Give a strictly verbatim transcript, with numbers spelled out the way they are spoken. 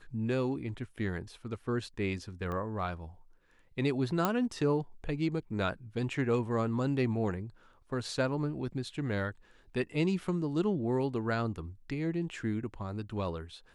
no interference for the first days of their arrival, and it was not until Peggy McNutt ventured over on Monday morning for a settlement with Mister Merrick that any from the little world around them dared intrude upon the dwellers,